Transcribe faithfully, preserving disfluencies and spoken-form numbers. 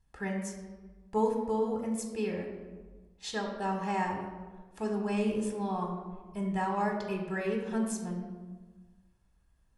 Prince, both bow and spear shalt thou have, for the way is long, and thou art a brave huntsman.